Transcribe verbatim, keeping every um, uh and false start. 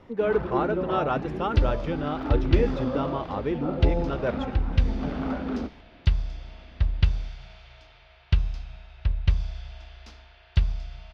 ગઢ ભારતના રાજસ્થાન રાજ્યના અજમેર જિલ્લામાં આવેલું એક નગર છે.